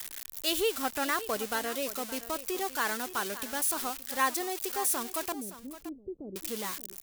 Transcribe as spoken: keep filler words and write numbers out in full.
ଏହି ଘଟଣା ପରିବାରରେ ଏକ ବିପତ୍ତିର କାରଣ ପାଲଟିବା ସହ ରାଜନୈତିକ ସଂକଟ ମଧ୍ୟ ସୃଷ୍ଟି କରିଥିଲା।